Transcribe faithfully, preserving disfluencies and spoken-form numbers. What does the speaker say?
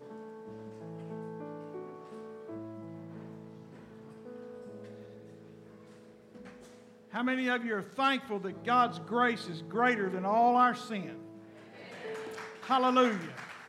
How many of you are thankful that God's grace is greater than all our sin? Hallelujah.